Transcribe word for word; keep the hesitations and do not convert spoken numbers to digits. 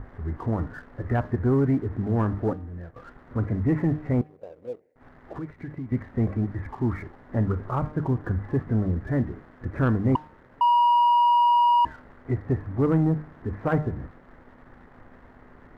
every corner. Adaptability is more important than ever. When conditions change without notice, quick strategic thinking is crucial. And with obstacles consistently impending, determination. It's this willingness, decisiveness,